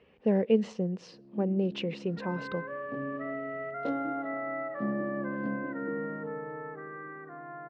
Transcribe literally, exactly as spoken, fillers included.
There are instances when nature seems hostile.